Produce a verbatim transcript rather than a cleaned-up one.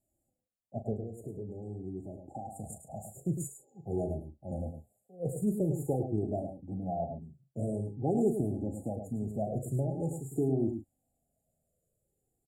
at the risk of annoying you with our process questions. I love it. I love it. A few things strike me about the album. And one of the things that strikes me is that it's not necessarily